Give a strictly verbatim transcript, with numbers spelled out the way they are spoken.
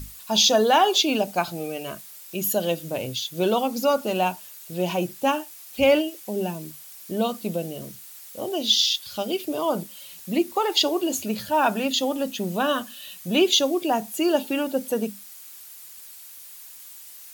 השלל שילקח ממנה יישרף באש. ולא רק זאת, אלא והייתה תל עולם, לא תיבנה עוד. זה עונש חריף מאוד. בלי כל אפשרות לסליחה, בלי אפשרות לתשובה, בלי אפשרות להציל אפילו את הצדיק.